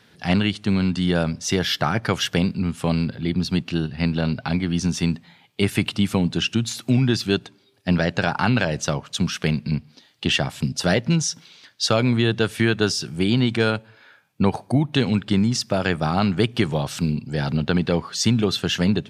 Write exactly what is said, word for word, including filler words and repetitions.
Einrichtungen, die ja sehr stark auf Spenden von Lebensmittelhändlern angewiesen sind, effektiver unterstützt und es wird ein weiterer Anreiz auch zum Spenden geschaffen. Zweitens sorgen wir dafür, dass weniger noch gute und genießbare Waren weggeworfen werden und damit auch sinnlos verschwendet